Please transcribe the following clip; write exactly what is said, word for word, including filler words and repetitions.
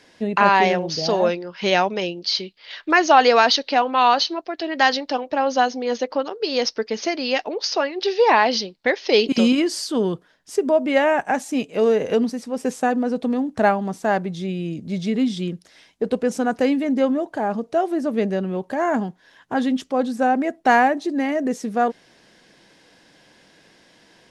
ir para Ah, aquele é um lugar. sonho, realmente. Mas olha, eu acho que é uma ótima oportunidade então para usar as minhas economias, porque seria um sonho de viagem. Perfeito. Isso, se bobear, assim, eu, eu não sei se você sabe, mas eu tomei um trauma, sabe, de, de dirigir. Eu tô pensando até em vender o meu carro. Talvez eu vendendo o meu carro, a gente pode usar a metade, né, desse valor